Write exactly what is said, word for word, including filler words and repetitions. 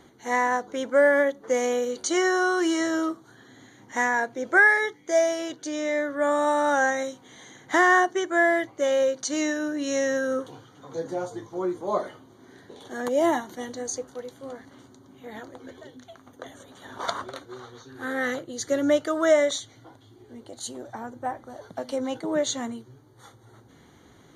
Happy birthday to you. Happy birthday, dear Roy. Happy birthday to you. Fantastic forty-four. Oh yeah, Fantastic forty-four. Here, help me put that. There we go. Alright, he's going to make a wish. Let me get you out of the backlit. Okay, make a wish, honey.